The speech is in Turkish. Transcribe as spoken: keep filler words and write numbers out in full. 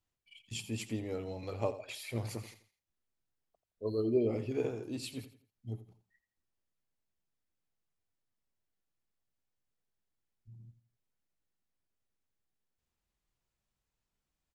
Hiç, hiç bilmiyorum onları. Hatta hiç duymadım. Olabilir belki de hiçbir yok.